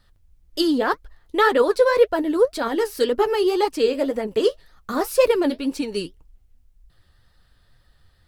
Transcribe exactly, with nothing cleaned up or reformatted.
ఈ యాప్ నా రోజువారీ పనులు చాలా సులభమయ్యేలా చేయగలదంటే ఆశ్చర్యమనిపించింది.